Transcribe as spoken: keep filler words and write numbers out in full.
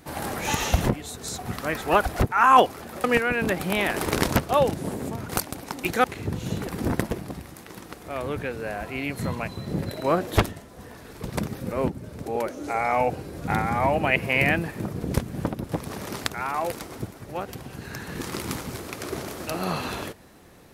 Jesus Christ, what? Ow! Let me run in the hand. Oh, fuck. He got... Shit. Oh, look at that. Eating from my... What? Oh, boy. Ow. Ow, my hand. Ow. What? Ugh.